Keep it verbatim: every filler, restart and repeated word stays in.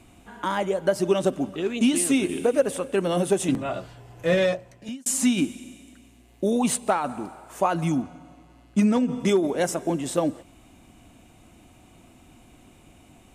área da segurança pública. Eu entendo, e se, deve só terminar o raciocínio. Claro. É, e se o Estado faliu e não deu essa condição